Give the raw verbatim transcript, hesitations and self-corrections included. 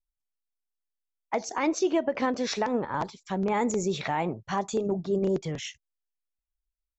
Als einzige bekannte Schlangenart vermehren sie sich rein parthenogenetisch.